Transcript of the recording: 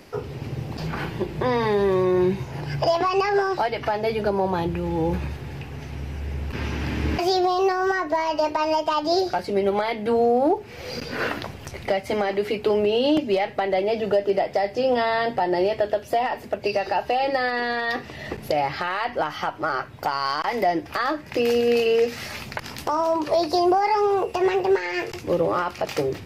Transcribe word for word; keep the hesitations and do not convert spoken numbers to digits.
Hmm. Adik Panda mau. Oh, Adik Panda juga mau madu. Kasih minum apa Adik Panda tadi? Kasih minum madu. Kasih madu Fitumi biar pandanya juga tidak cacingan. Pandanya tetap sehat seperti kakak Vena. Sehat, lahap makan, dan aktif. Mau bikin burung teman-teman. Burung apa tuh?